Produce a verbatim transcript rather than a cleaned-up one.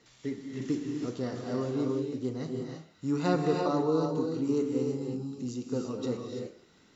Repeat. Okay, I will read again. Eh? You have the power to create any physical object.